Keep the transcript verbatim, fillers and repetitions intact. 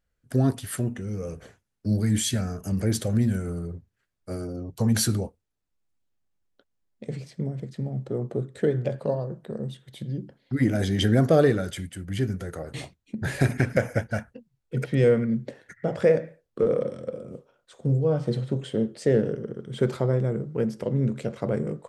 points qui font que, euh, on réussit un, un brainstorming euh, euh, comme il se doit. Effectivement, effectivement, on peut, on peut que être d'accord avec euh, ce que tu dis. Oui, là, j'ai j'ai bien parlé, là, tu, tu es obligé d'être d'accord avec moi. Et puis, euh, bah après, euh, ce qu'on voit, c'est surtout que ce, tu sais, euh, ce travail-là, le brainstorming, donc qui est un travail euh,